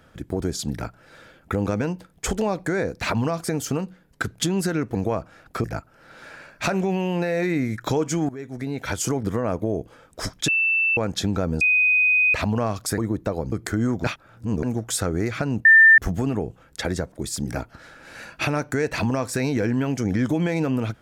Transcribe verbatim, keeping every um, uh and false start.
보도했습니다. 그런가 하면 초등학교의 다문화 학생 수는 급증세를 본 거와 크다. 한국 내의 거주 외국인이 갈수록 늘어나고 국제 또한 증가하면서 다문화 학생이 보이고 있다고 합니다. 교육은 한국 사회의 한 부분으로 자리 잡고 있습니다. 한 학교에 다문화 학생이 열 명 중 일곱 명이 넘는 학